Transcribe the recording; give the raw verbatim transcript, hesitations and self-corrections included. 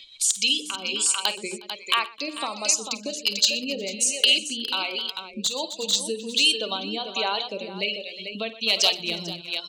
D I ਅਤੇ active pharmaceutical ਇੰਜੀਨੀਅਰਿੰਗਸ ਏ ਪੀ ਆਈ ਜੋ ਕੁਝ ਜ਼ਰੂਰੀ ਦਵਾਈਆਂ ਤਿਆਰ ਕਰਨ ਲਈ ਵਰਤੀਆਂ ਜਾਂਦੀਆਂ ਹਨ।